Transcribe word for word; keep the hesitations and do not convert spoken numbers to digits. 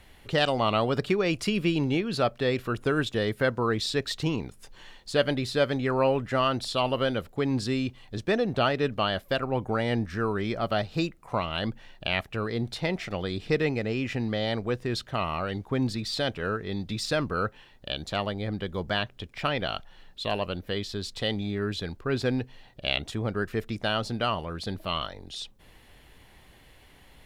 Catalano with a Q A T V news update for Thursday, February sixteenth. seventy-seven-year-old John Sullivan of Quincy has been indicted by a federal grand jury of a hate crime after intentionally hitting an Asian man with his car in Quincy Center in December and telling him to go back to China. Sullivan faces ten years in prison and two hundred fifty thousand dollars in fines.